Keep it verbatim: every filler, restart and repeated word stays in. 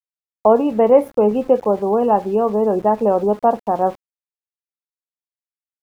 Hori berezko egiteko duela dio gero idazle oriotar zarauztarrak.